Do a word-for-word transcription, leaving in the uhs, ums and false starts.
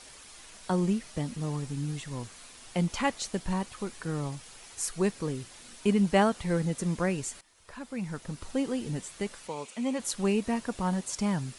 A leaf bent lower than usual and touched the patchwork girl. Swiftly, it enveloped her in its embrace, covering her completely in its thick folds, and then it swayed back upon its stem.